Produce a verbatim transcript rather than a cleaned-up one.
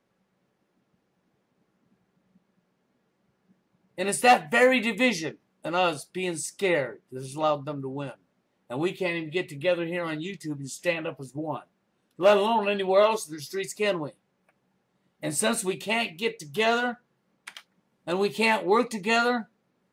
And it's that very division and us being scared that has allowed them to win. And we can't even get together here on YouTube and stand up as one. Let alone anywhere else in the streets, can we? And since we can't get together and we can't work together,